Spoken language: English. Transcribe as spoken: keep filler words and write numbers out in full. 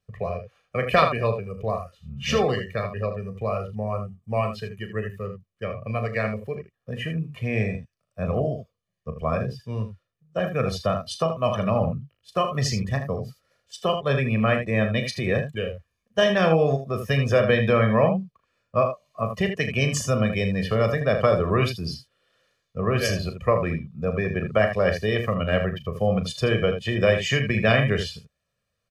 the player. And it can't be helping the players. Surely it can't be helping the players' mind mindset get ready for you know, another game of footy. They shouldn't care at all, the players. Mm. They've got to start, stop knocking on, stop missing tackles, stop letting your mate down next to you. Yeah. They know all the things they've been doing wrong. Uh, I've tipped against them again this week. I think they play the Roosters. The Roosters yeah. are probably, there'll be a bit of backlash there from an average performance too, but gee, they should be dangerous.